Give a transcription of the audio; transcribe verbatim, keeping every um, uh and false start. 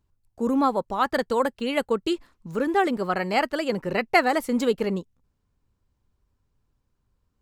குருமாவ பாத்திரத்தோட கீழ கொட்டி, விருந்தாளிங்க வர்ற நேரத்துல எனக்கு ரெட்டை வேல செஞ்சு வைக்கிற நீ.